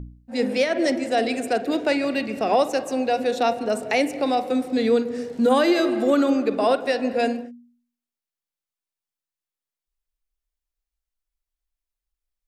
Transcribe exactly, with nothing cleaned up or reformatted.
Wir werden in dieser Legislaturperiode die Voraussetzungen dafür schaffen, dass eins Komma fünf Millionen neue Wohnungen gebaut werden können.